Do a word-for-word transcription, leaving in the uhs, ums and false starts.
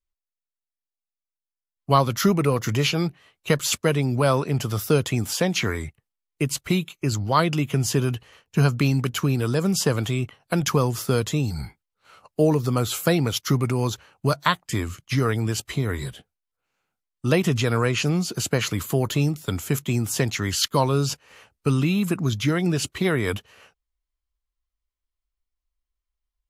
While the troubadour tradition kept spreading well into the thirteenth century, its peak is widely considered to have been between eleven seventy and twelve thirteen. All of the most famous troubadours were active during this period. Later generations, especially fourteenth and fifteenth century scholars, believe it was during this period